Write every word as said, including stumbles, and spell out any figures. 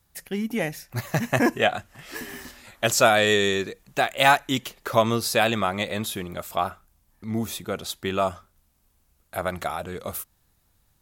Skrigjazz. Ja. Altså, øh, der er ikke kommet særlig mange ansøgninger fra musikere, der spiller avantgarde og